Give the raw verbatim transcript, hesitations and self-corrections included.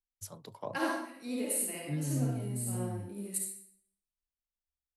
さんとか。あ、いいですね。うー星野源さん、ん。いいです。